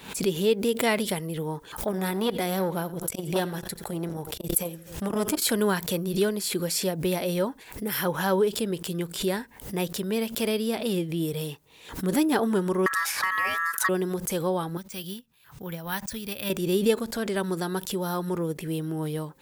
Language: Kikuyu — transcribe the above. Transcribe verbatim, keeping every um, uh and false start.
Tirĩ hĩndĩ ngariganĩrwo, ona niĩ ndayaga gũgũteithia matukũ-inĩ mokĩte. Mũrũthi ũcio nĩ wakenirio nĩ ciugo cia mbĩa ĩyo, na hau hau ĩkĩmĩkinyũkia na ĩkĩmĩrekereria ĩthiĩre. Mũthenya ũmwe mũrũthi ũcio nĩ mũtego wa mũtegi ũrĩa watũire erirĩirie gũtwarĩra mũthamaki wao mũrũthi wĩ muoyo.